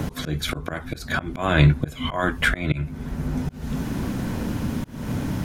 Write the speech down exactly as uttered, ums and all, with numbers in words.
Flakes for breakfast combined with hard training.